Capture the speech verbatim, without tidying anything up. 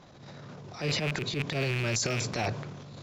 I have to keep telling myself that.